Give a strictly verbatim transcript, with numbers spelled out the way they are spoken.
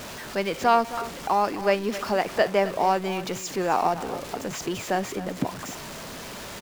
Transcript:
when it's all, all when you've collected them all, then you just fill out all the, all the spaces in the box.